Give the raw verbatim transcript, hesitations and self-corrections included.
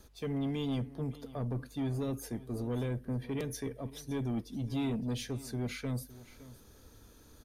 Тем не менее, пункт об активизации позволяет конференции обследовать идеи насчет совершенства